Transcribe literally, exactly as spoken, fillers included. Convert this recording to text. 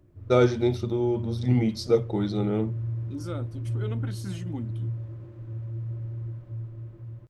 dentro do- dos limites da coisa, né? Exato. Tipo, eu não preciso de muito.